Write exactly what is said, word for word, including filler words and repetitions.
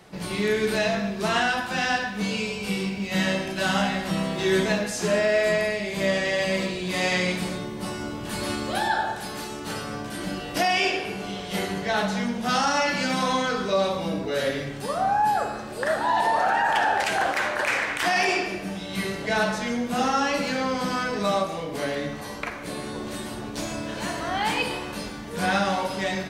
Hear them laugh at me, and I hear them say, hey, you've got to hide your love away. Hey, you've got to hide your love away. How can